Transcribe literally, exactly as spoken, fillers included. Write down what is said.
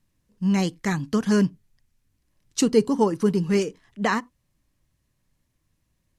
ngày càng tốt hơn. Chủ tịch Quốc hội Vương Đình Huệ đã